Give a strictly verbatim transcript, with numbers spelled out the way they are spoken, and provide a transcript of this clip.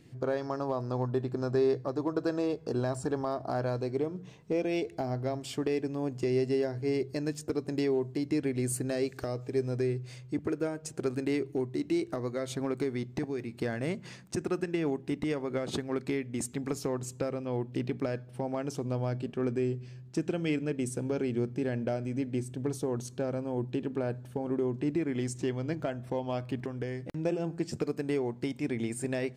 അഭിപ്രായമാണ് വന്നുകൊണ്ടിരിക്കുന്നത്. അതുകൊണ്ട് തന്നെ എല്ലാ സിനിമ ആരാധകരും ഏറെ ആകാംക്ഷയോടെയായിരുന്നു ജയ ജയ ഹേ എന്ന ചിത്രത്തിൻ്റെ ഒ ടി ടി റിലീസിനായി കാത്തിരുന്നത്. ഇപ്പോഴത്തെ ചിത്രത്തിൻ്റെ ഒ ടി ടി അവകാശങ്ങളൊക്കെ വിറ്റുപോയിരിക്കുകയാണ്. ചിത്രത്തിൻ്റെ O T T അവകാശങ്ങളൊക്കെ Disney plus Hotstar എന്ന ഒ ടി ടി പ്ലാറ്റ്ഫോമാണ് സ്വന്തമാക്കിയിട്ടുള്ളത്. ചിത്രം വരുന്ന ഡിസംബർ ഇരുപത്തി രണ്ടാം തീയതി ഡിസ്നി പ്ലസ് ഹോട്ട്സ്റ്റാർ എന്ന O T T പ്ലാറ്റ്ഫോമിലൂടെ O T T release ചെയ്യുമെന്ന് കൺഫേം ആക്കിയിട്ടുണ്ട്. എന്തായാലും നമുക്ക് ചിത്രത്തിൻ്റെ ഒ ടി ടി റിലീസിനായി